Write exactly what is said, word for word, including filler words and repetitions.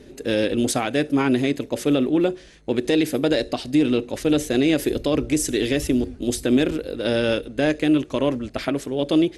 المساعدات مع نهاية القافلة الأولى، وبالتالي فبدأ التحضير للقافلة الثانية في إطار جسر إغاثي مستمر. ده كان القرار بالتحالف الوطني.